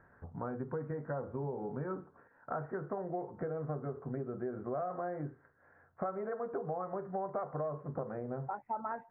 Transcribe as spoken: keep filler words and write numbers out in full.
Mas depois quem casou mesmo, acho que eles estão querendo fazer as comidas deles lá, mas família é muito bom, é muito bom estar próximo também, né? Passar mais